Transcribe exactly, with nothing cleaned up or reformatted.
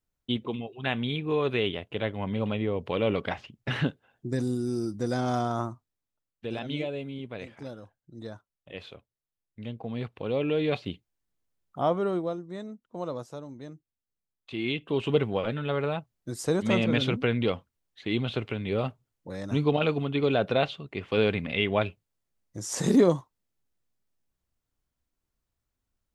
y como un amigo de ella, que era como amigo medio pololo casi, Del, de la, de de la la amiga amiga, de mi pareja. claro, ya. Eso. Eran como medios pololo y yo así. Ah, pero igual bien, ¿cómo la pasaron bien? Sí, estuvo súper bueno, la verdad. ¿En serio estaba Me, me entretenido? sorprendió. Sí, me sorprendió. Lo Buena. único malo, como te digo, el atraso, que fue de hora y media igual. ¿En serio?